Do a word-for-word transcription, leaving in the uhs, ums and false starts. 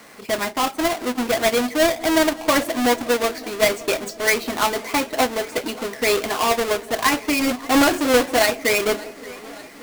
share my thoughts on it, we can get right into it, and then of course multiple looks for you guys to get inspiration on the types of looks that you can create, and all the looks that I created, or most of the looks that I created.